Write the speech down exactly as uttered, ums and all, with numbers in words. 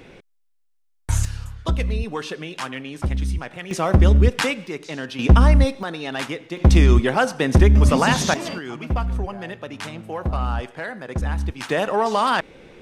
Look at me, worship me on your knees. Can't you see my panties are filled with big dick energy? I make money and I get dick too. Your husband's dick was the last I screwed. We fucked for one minute, but he came for five. Paramedics asked if he's dead or alive.